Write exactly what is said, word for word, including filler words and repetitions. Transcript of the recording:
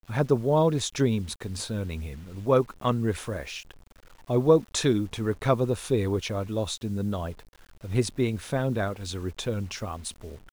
I had the wildest dreams concerning him, and woke unrefreshed. I woke too to recover the fear which I had lost in the night of his being found out as a returned transport.